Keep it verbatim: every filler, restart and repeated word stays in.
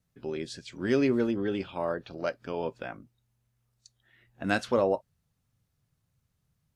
believes it's really, really, really hard to let go of them. And that's what a lot